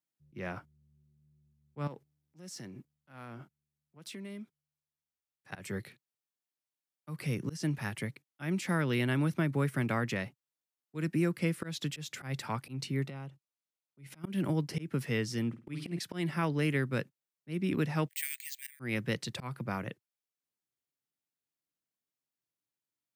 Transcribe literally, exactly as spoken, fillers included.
Yeah. Well, listen, uh, what's your name? Patrick. Okay, listen, Patrick. I'm Charlie, and I'm with my boyfriend, R J. Would it be okay for us to just try talking to your dad? We found an old tape of his, and we can explain how later, but maybe it would help jog his memory a bit to talk about it.